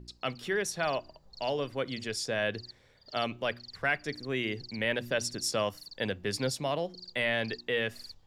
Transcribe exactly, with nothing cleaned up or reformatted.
I'm curious how all of what you just said um, like practically manifests itself in a business model, and if